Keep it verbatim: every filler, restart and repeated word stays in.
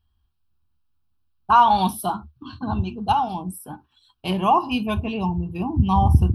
Da onça, amigo da onça. Era horrível aquele homem, viu? Nossa,